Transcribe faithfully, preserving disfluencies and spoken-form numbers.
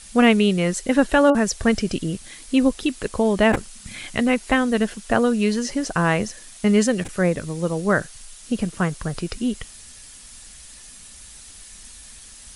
What I mean is, if a fellow has plenty to eat, he will keep the cold out, and I've found that if a fellow uses his eyes, and isn't afraid of a little work, he can find plenty to eat.